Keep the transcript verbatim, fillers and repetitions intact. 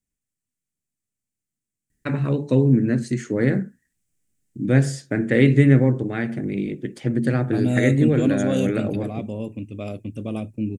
أنا بحاول أقوي من نفسي شوية. بس فأنت إيه الدنيا برضو معاك؟ يعني بتحب تلعب الحاجات انا دي كنت وانا ولا صغير ولا لأ كنت برضو؟ بلعبها، اه كنت بقى كنت بلعب كونج